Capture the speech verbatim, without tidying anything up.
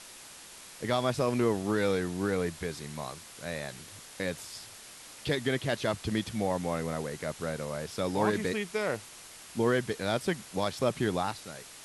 I got myself into a really, really busy month, and it's going to catch up to me tomorrow morning when I wake up right away. So Laurier Bay. Sleep there? Laurier Bay. That's a. Well, I slept here last night.